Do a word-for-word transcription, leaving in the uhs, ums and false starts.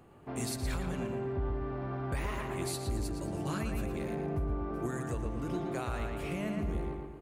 is coming back, is, is alive again, where the little guy can win.